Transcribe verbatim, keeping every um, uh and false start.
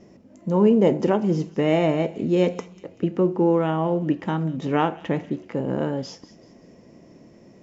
knowing that drugs is bad yet people go around become drug traffickers